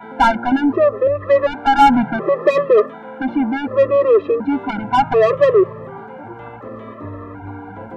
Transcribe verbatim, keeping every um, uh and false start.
कारखान्यांच्या वेगवेगळ्या तरा विकसित झाले तशी वेगवेगळी रेशींची स्वरूपा तयार झाली.